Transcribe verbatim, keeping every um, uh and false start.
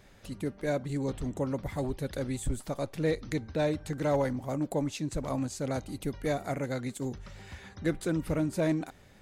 ኢትዮጵያ በህይወቱን ኮሎ በሐውተ ጠቢሱ ተቀትለ ግዳይ ትግራዋይ መኻኑ ኮሚሽን ሰብአዊ መሰላት ኢትዮጵያ አረጋግጹ ግብጽን ፈረንሳይን